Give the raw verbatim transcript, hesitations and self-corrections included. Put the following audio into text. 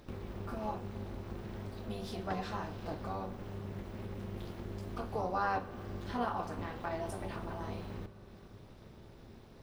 ก็มีคิดไว้ค่ะแต่ก็ก็กลัวว่าถ้าเราออกจากงานไปเราจะไปทำอะไร